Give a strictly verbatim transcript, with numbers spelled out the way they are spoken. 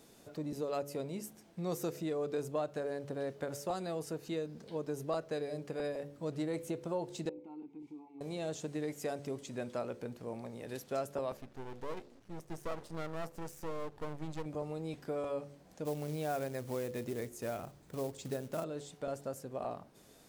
izolaționist, nu o să fie o dezbatere între persoane, o să fie o dezbatere între o direcție pro-occidentală pentru România și o direcție anti-occidentală pentru România. Despre asta va fi turul doi. Este sarcina noastră să convingem românii că România are nevoie de direcția pro-occidentală și pe asta se va